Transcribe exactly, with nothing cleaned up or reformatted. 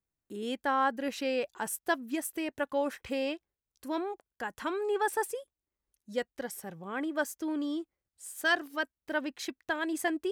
एतादृशे अस्तव्यस्ते प्रकोष्ठे त्वं कथं निवससि, यत्र सर्वाणि वस्तूनि सर्वत्र विक्षिप्तानि सन्ति?